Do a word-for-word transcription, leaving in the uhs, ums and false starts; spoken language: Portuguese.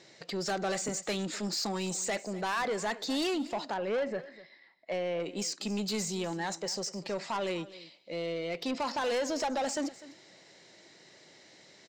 que os adolescentes têm funções secundárias. Aqui em Fortaleza, é, isso que me diziam, né, as pessoas com quem eu falei, é, aqui em Fortaleza os adolescentes